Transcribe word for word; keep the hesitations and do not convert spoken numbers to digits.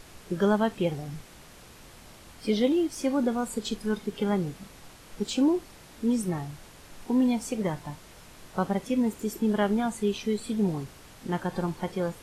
Глава первая. Тяжелее всего давался четвертый километр. Почему? Не знаю. У меня всегда так. По противности с ним равнялся еще и седьмой, на котором хотелось